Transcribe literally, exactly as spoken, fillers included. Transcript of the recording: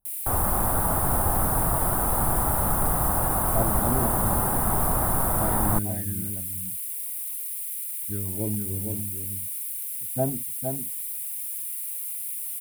Aynen aynen öyle. Yok olmuyor olmuyor. Sen sen